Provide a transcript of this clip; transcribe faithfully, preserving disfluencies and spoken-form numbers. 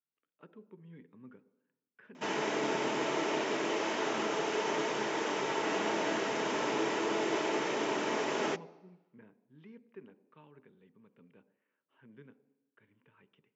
ꯑꯇꯣꯞꯄ ꯃꯤꯑꯣꯏ ꯑꯃꯒ ꯃꯈꯣꯡꯅ ꯂꯦꯞꯇꯅ ꯀꯥꯎꯔꯒ ꯂꯩꯕ ꯃꯇꯝꯗ ꯍꯟꯗꯨꯅ ꯀꯔꯤꯝꯇ ꯍꯥꯏꯈꯤꯗꯦ꯫